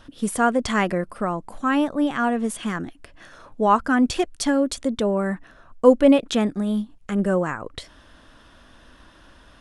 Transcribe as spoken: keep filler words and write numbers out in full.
He saw the tiger crawl quietly out of his hammock, walk on tiptoe to the door, open it gently, and go out.